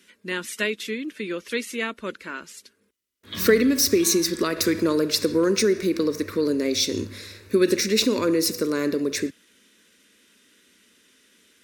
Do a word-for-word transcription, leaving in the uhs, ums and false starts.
Now stay tuned for your three C R podcast. Freedom of Species would like to acknowledge the Wurundjeri people of the Kulin Nation, who are the traditional owners of the land on which we